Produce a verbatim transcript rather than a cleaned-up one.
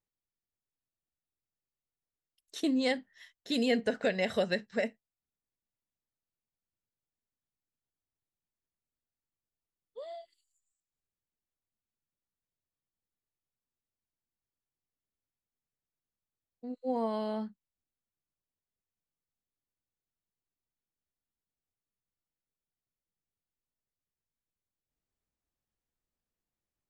quinientos, quinientos conejos después. Wow.